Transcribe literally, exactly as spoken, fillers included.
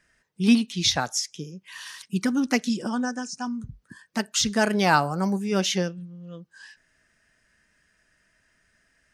Lilki Szackiej. I to był taki, ona nas tam tak przygarniała. No mówiło się...